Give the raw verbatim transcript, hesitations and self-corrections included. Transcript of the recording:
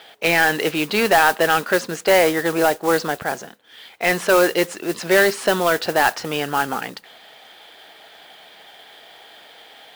And if you do that, then on Christmas Day, you're going to be like, where's my present? And so it's it's very similar to that to me in my mind.